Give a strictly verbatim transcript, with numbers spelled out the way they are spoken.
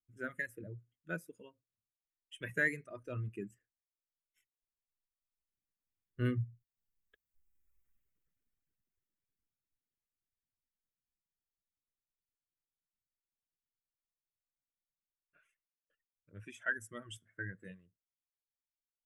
زي ما كانت في الاول بس وخلاص. مش محتاج انت اكتر من كده. امم. مفيش حاجه اسمها مش محتاجها تاني.